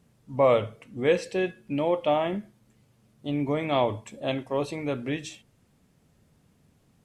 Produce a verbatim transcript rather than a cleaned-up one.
but wasted no time in going out and crossing the bridge.